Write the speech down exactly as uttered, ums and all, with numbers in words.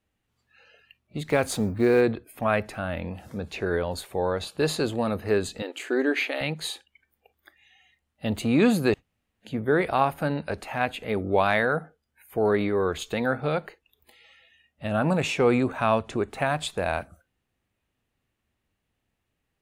He's got some good fly tying materials for us. This is one of his intruder shanks. And to use this, you very often attach a wire for your stinger hook. And I'm going to show you how to attach that.